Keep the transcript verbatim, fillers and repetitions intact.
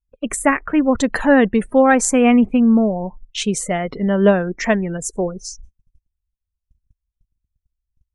"Exactly what occurred before I say anything more," she said in a low, tremulous voice.